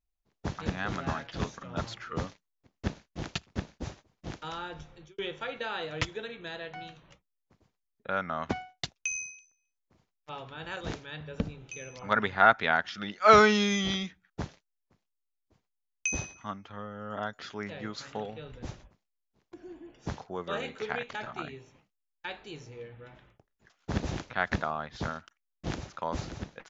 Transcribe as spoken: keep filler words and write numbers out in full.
I Take am annoyed too, bro. Strong. That's true. Uh, Jury, if I die, are you gonna be mad at me? Yeah, no. Oh, man has like man doesn't even care about. I'm gonna be happy actually. Oy! Hunter actually yeah, useful. Quivering oh, hey, cacti. Cacti is here, bro. Cacti, sir. It's called. It's